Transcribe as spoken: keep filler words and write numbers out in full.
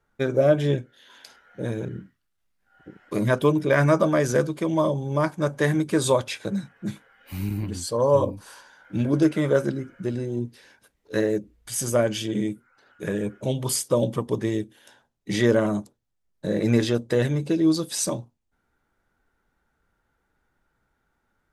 Na verdade, é, o reator nuclear nada mais é do que uma máquina térmica exótica, né? Ele só Sim. muda que ao invés dele, dele é, precisar de é, combustão para poder gerar é, energia térmica, ele usa fissão.